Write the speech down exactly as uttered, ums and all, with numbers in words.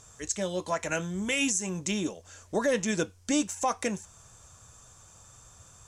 It's going to look like an amazing deal. We're going to do the big fucking